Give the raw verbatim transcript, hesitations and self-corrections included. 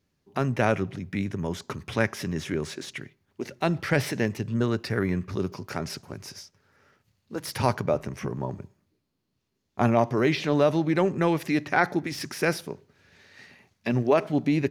undoubtedly be the most complex in Israel's history, with unprecedented military and political consequences. Let's talk about them for a moment. On an operational level, we don't know if the attack will be successful and what will be the